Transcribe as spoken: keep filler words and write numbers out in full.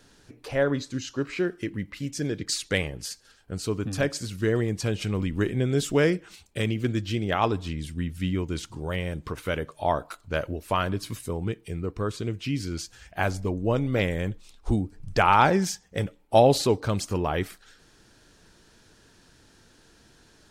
It carries through scripture, it repeats and it expands. And so the mm-hmm. text is very intentionally written in this way. And even the genealogies reveal this grand prophetic arc that will find its fulfillment in the person of Jesus as the one man who dies and also comes to life.